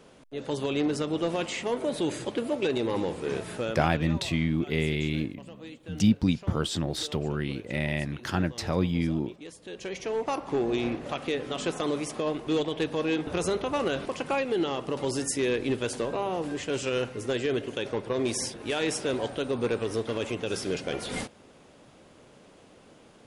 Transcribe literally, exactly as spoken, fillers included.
Nie pozwolimy zabudować wąwozów. O tym w ogóle nie ma mowy. Dive into a deeply personal story and kind of tell you. Jest częścią parku i takie nasze stanowisko było do tej pory prezentowane. Poczekajmy na propozycję inwestora. Myślę, że znajdziemy tutaj kompromis. Ja jestem od tego, by reprezentować interesy mieszkańców.